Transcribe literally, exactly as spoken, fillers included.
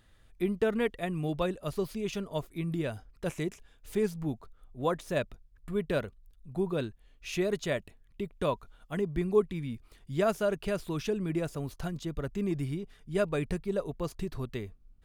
Internet and mobile association of India तसेच Facebook, WhatsApp, Twitter, Google, शेअरचॅट, TikTok आणि Bingo TV यासारख्या social media संस्थांचे प्रतिनिधीही या बैठकीला उपस्थित होते.